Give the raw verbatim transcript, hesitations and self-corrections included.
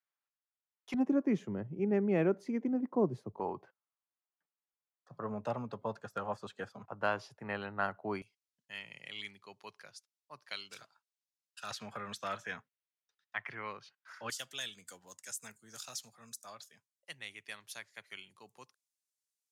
Και να τη ρωτήσουμε. Είναι μια ερώτηση γιατί είναι δικό της το code. Θα προμοτάρουμε το podcast, εγώ αυτό σκέφτομαι. Φαντάζεσαι την Έλενα να ακούει ε, ελληνικό podcast. Ό,τι καλύτερα. Χάσιμο χρόνο στα όρθια. Ακριβώς. Όχι απλά ελληνικό podcast, να ακούει το χάσιμο χρόνο στα όρθια. Ε, ναι, γιατί αν ψάξει κάποιο ελληνικό podcast